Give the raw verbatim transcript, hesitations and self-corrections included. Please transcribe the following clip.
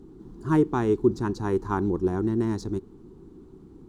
ให้ไปคุณชาญชัยทานหมดแล้วแน่ๆใช่ไหม